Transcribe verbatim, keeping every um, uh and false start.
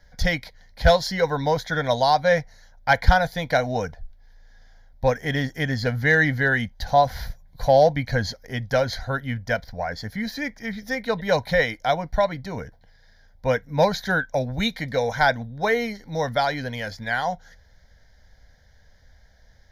take Kelce over Mostert and Olave? I kind of think I would. But it is it is a very, very tough call because it does hurt you depth-wise. If you think if you think you'll be okay, I would probably do it. But Mostert a week ago had way more value than he has now.